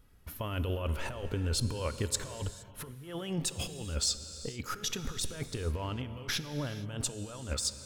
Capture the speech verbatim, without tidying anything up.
Find a lot of help in this book. It's called From Healing to Wholeness, a Christian perspective on emotional and mental wellness.